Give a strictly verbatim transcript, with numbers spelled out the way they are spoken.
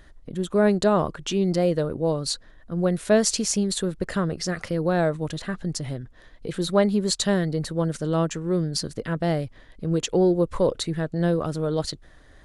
It was growing dark, June day though it was, and when first he seems to have become exactly aware of what had happened to him, it was when he was turned into one of the larger rooms of the Abbaye, in which all were put who had no other allotted.